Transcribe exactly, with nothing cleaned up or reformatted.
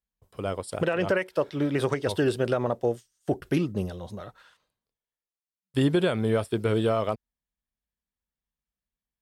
på lärosätena. Men det hade inte räckt att liksom skicka styrelsemedlemmarna på fortbildning eller något sånt där? Vi bedömer ju att vi behöver göra